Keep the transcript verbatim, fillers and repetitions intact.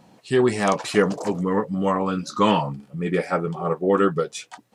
Here we have Pierre Morland's Gone. Maybe I have them out of order, but